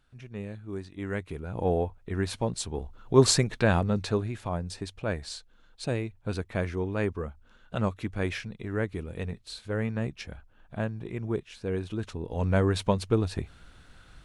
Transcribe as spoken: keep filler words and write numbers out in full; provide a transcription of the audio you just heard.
An engineer who is irregular or irresponsible will sink down until he finds his place, say as a casual labourer, an occupation irregular in its very nature and in which there is little or no responsibility.